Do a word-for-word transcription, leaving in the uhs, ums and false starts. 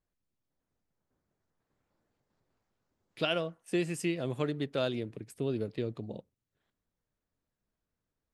Claro, sí, sí, sí. A lo mejor invito a alguien porque estuvo divertido como